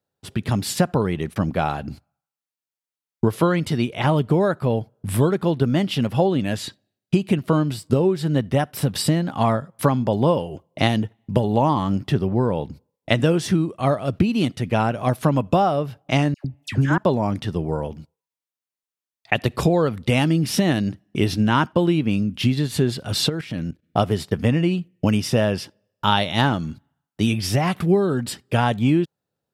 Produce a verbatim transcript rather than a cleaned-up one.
become separated from God. Referring to the allegorical vertical dimension of holiness, he confirms those in the depths of sin are from below and belong to the world, and those who are obedient to God are from above and do not belong to the world. At the core of damning sin is not believing Jesus' assertion of his divinity when he says, I am, the exact words God used